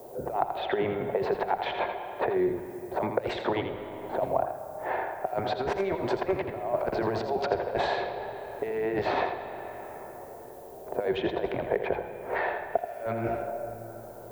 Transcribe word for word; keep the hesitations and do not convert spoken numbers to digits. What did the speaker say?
that stream is attached to some, a screen somewhere. Um, so the thing you want to think about as a result of this is, so I was just taking a picture. Um,